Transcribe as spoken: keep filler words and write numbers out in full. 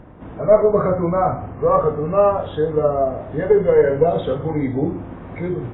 אנחנו בחתונה, זו החתונה של הילד והילדה שהלכו לאיבוד,